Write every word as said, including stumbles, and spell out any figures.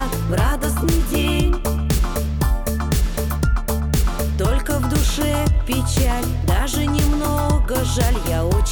в радостный день. Только в душе печаль, даже немного жаль, я очень